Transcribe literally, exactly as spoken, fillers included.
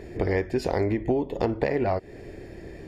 Breites Angebot an Beilagen.